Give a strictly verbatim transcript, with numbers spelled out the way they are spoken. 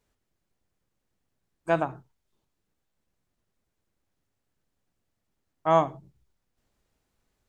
جدع. اه.